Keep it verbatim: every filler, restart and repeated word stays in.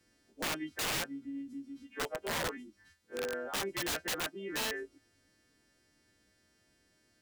qualità di, di, di, di giocatori, eh, anche le alternative